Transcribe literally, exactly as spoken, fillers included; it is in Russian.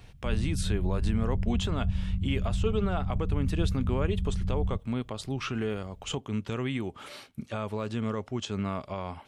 позиции Владимира Путина. И особенно об этом интересно говорить после того, как мы послушали кусок интервью Владимира Путина